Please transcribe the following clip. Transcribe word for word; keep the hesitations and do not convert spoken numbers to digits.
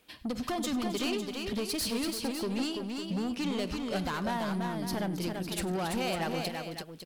근데 북한 주민들이 도대체 제육볶음이 뭐길래 남한 사람들이 그렇게 좋아해? 라고